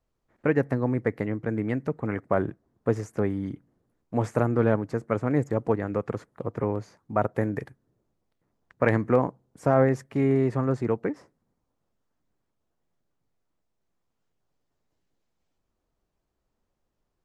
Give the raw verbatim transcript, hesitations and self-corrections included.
pero ya tengo mi pequeño emprendimiento con el cual pues estoy mostrándole a muchas personas y estoy apoyando a otros, a otros bartenders. Por ejemplo, ¿sabes qué son los siropes?